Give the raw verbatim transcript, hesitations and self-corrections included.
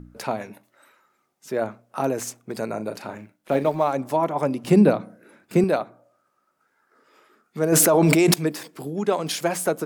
teilen. Dass wir alles miteinander teilen. Vielleicht nochmal ein Wort auch an die Kinder. Kinder, wenn es darum geht, mit Bruder und Schwester zu